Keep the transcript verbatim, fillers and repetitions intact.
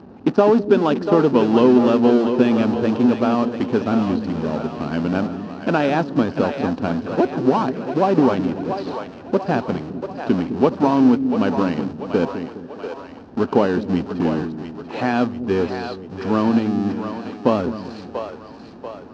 It's always been like sort of a low-level thing I'm thinking about because I'm using it all the time, and I'm and I ask myself sometimes, what? Why? Why do I need this? What's happening to me? What's wrong with my brain that requires me to have this droning fuzz